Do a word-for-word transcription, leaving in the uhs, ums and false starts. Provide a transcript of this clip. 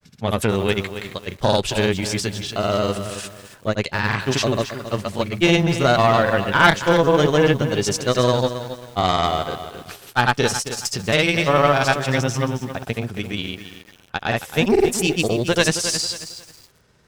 after the week, like Paul showed usage of like actual of, of, of like games that are an actual related that is still uh, practiced today for astrophysicalism. I think the, the I think it's the oldest